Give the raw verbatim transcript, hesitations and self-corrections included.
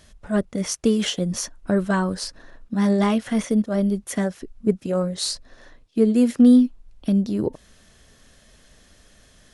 protestations, or vows. My life has entwined itself with yours. You leave me, and you